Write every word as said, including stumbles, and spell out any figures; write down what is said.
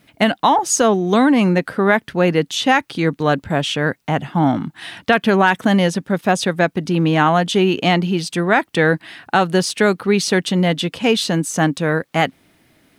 and also learning the correct way to check your blood pressure at home. Doctor Lackland is a professor of epidemiology, and he's director of the Stroke Research and Education Center at